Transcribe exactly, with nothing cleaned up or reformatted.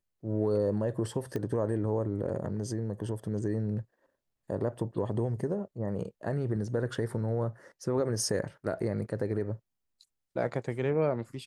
ومايكروسوفت اللي بتقول عليه اللي هو ال- منزلين مايكروسوفت منزلين لابتوب لوحدهم كده، يعني انهي بالنسبه لك شايفه ان هو سيبك بقى من السعر، لا يعني كتجربه؟ لا كتجربة مفيش